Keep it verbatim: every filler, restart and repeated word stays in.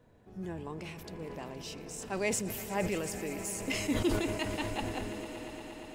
No longer have to wear ballet shoes. I wear some fabulous boots.